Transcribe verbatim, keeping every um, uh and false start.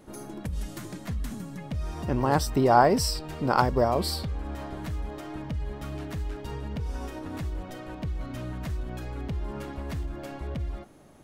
And last, the eyes and the eyebrows.